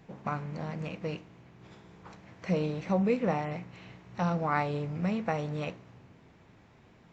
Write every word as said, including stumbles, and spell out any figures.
bằng uh, nhạc Việt. Thì không biết là uh, ngoài mấy bài nhạc